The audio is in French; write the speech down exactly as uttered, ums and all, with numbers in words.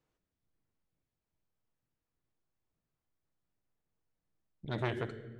OK, fait que